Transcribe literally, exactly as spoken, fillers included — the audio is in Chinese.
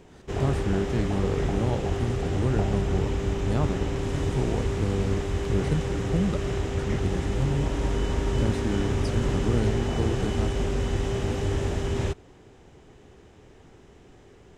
当时这个我要跟很多人问过同样的问题，说我的这个身体是空的，是不是这件事情没有？但是其实很多人都对他